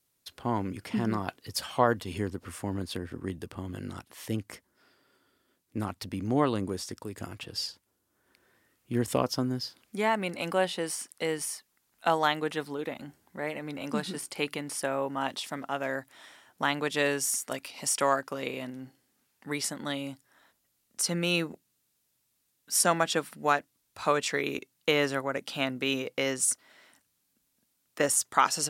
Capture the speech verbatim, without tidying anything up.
this poem, you cannot, mm-hmm. it's hard to hear the performance or to read the poem and not think, not to be more linguistically conscious. Your thoughts on this? Yeah, I mean, English is is a language of looting, right? I mean, English mm-hmm. has taken so much from other languages, like historically and recently. To me, so much of what poetry is or what it can be is this process